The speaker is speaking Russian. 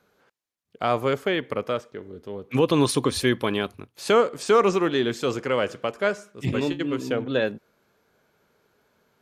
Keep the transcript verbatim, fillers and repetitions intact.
А в эф эй протаскивают. Вот, вот оно, сука, все и понятно. Все, все разрулили, все, закрывайте подкаст. Спасибо ну, всем. Блядь.